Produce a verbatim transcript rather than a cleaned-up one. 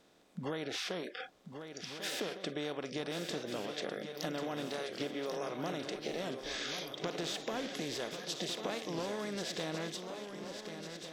greatest shape, greatest fit to be able to get into the military, and they're wanting to give you a lot of money to get in. But despite these efforts, despite lowering the standards,